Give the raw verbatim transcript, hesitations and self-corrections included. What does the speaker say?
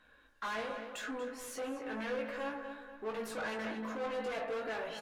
I to Sing America wurde zu einer Ikone der Bürgerrechte.